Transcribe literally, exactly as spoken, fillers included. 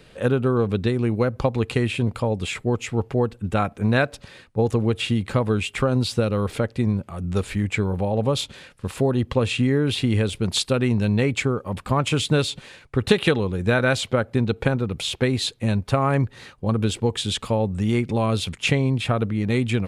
editor of a daily web publication called the schwartz report dot net, both of which he covers trends that are affecting the future of all of us. For forty plus years, he has been studying the nature of consciousness, particularly that aspect independent of space and time. One of his books is called The Eight Laws of Change, How to Be an Agent